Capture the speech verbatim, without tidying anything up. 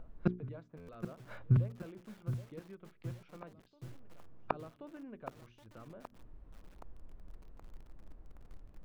παιδιά στην Ελλάδα δεν καλύπτουν τις βασικές διατροφικές τους ανάγκες. Αλλά αυτό δεν είναι κάτι που συζητάμε.